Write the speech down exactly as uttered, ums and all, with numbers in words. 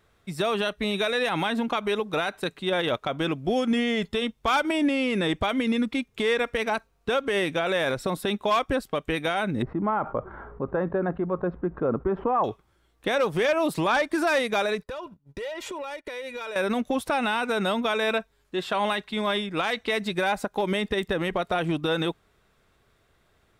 quiser o Japinha, galerinha, mais um cabelo grátis aqui aí, ó. Cabelo bonito, hein? Pra menina e pra menino que queira pegar também, galera. São cem cópias pra pegar nesse mapa. Vou estar entrando aqui e vou estar explicando. Pessoal, quero ver os likes aí, galera. Então deixa o like aí, galera. Não custa nada não, galera. Deixar um likeinho aí. Like é de graça. Comenta aí também pra estar ajudando eu